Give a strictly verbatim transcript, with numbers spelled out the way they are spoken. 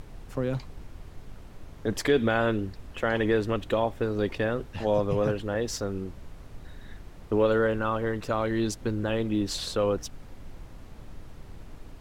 for you? It's good, man. Trying to get as much golf as I can while the weather's nice, and the weather right now here in Calgary has been nineties, so it's